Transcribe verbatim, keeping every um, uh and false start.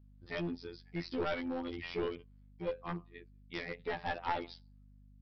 attendances. He's still having more than he should, but um, yeah, Gaff had eight.